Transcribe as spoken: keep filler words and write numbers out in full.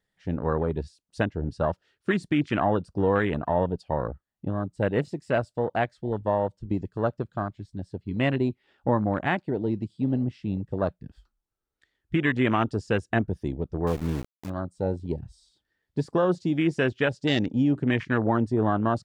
or a way to center himself. Free speech in all its glory and all of its horror. Elon said, if successful, X will evolve to be the collective consciousness of humanity, or more accurately, the human-machine collective. Peter Diamandis says empathy, what the world needs. Elon says yes. Disclosed T V says, just in, E U Commissioner warns Elon Musk,